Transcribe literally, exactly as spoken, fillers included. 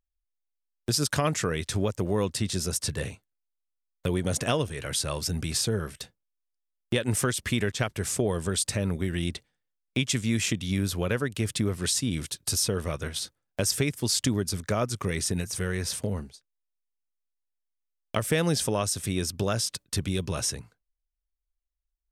This is contrary to what the world teaches us today, that we must elevate ourselves and be served. Yet in First Peter chapter four, verse ten, we read, "Each of you should use whatever gift you have received to serve others, as faithful stewards of God's grace in its various forms." Our family's philosophy is blessed to be a blessing.